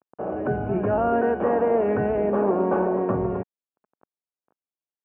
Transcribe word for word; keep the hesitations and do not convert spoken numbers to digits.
यार तेरे